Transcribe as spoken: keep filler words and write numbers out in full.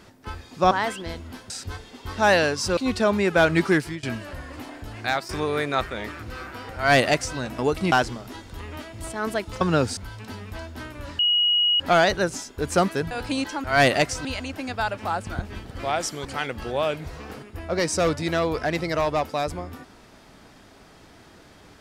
Plasmid. Hi, so can you tell me about nuclear fusion? Absolutely nothing. Alright, excellent. What can you plasma? Sounds like Luminous. Alright, that's that's something. So can you tell Alright, excellent. me anything about a plasma? Plasma, kind of blood. Okay, so do you know anything at all about plasma?